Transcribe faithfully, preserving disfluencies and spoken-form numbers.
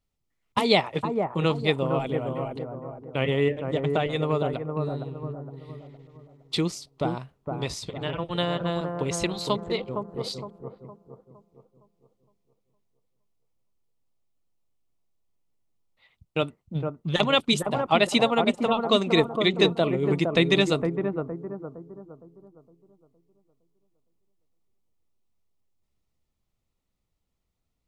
Ah, ya, un objeto, vale, vale, vale. No, ya, ya- ya me estaba yendo para otro lado. Mm, Chuspa, me suena a una. Puede ser un sombrero, no sé. Pero mm, dame una pista. Ahora sí dame una pista más concreta. Quiero intentarlo, porque está interesante.